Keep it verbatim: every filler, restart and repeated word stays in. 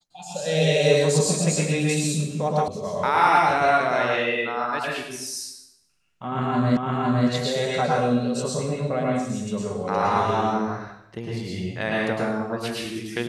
É, você consegue ver isso em plataforma. Ah, tá, tá, é na Netflix. Ah, né? Ah, Netflix, é, cara, eu só tenho no Prime Video agora. Ah, entendi. É, então, Netflix.